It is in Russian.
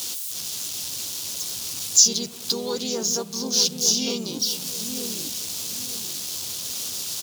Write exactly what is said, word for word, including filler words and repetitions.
Территория заблуждений.